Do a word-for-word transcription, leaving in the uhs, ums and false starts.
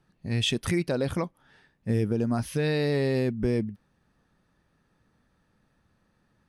שהתחיל להתהלך לו, ולמעשה ב...